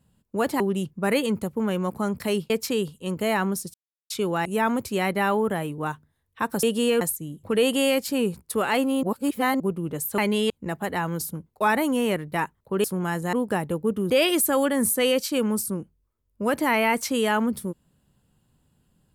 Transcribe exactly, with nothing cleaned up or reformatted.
wata wuri bari in tafi maimakon kai ya ce in gaya musu cewa ya mutu ya dawo rayuwa. Haka kurege ya yi. Kurege ya ce to aini wakifan gudu da sauri ne na faɗa musu. Ƙwaron ya yarda kurege su ma za ruga da gudu. Da ya isa wurin sai ya ce musu wata ya ce ya mutu.